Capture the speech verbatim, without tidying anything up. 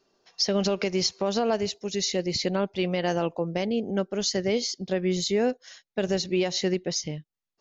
Segons el que disposa la disposició addicional primera del conveni, no procedeix revisió per desviació d'I P C.